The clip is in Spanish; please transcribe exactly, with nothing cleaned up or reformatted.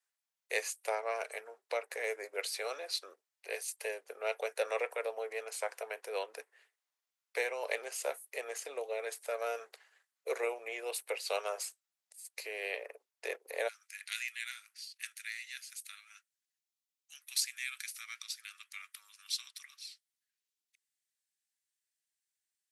Estaba en un parque de diversiones, este, de nueva cuenta, no recuerdo muy bien exactamente dónde, pero en esa, en ese lugar estaban reunidos personas que te- eran adineradas. Entre ellas estaba un cocinero que estaba cocinando para todos nosotros.